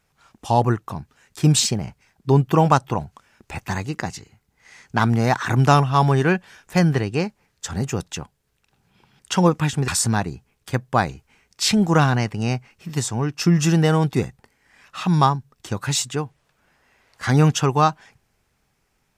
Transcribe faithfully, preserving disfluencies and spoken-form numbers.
버블껌, 김씨네, 논두렁밭두렁, 배따라기까지 남녀의 아름다운 하모니를 팬들에게 전해주었죠. 천구백팔십 년대 가스마리, 갯바위, 친구라 하네 등의 히트송을 줄줄이 내놓은 듀엣 한마음 기억하시죠? 강영철과